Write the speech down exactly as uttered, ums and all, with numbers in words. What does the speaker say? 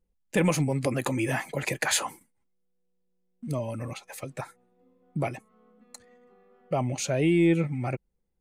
Tenemos un montón de comida, en cualquier caso. No, no nos hace falta. Vale. Vamos a ir...